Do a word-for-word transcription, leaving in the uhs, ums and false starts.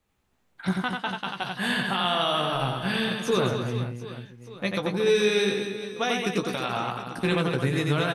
ああ、そうなんですね。なんか僕、バイクとか車とか全然乗ら